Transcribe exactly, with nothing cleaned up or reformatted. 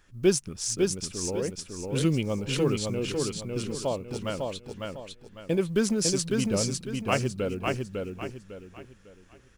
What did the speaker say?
Business, business, Mister Lorry, Mister Lorry, resuming on the shortest notice, shortest notice, methodical matters, matters. And if business is to be done, I had better, I had better, I had better, I had better.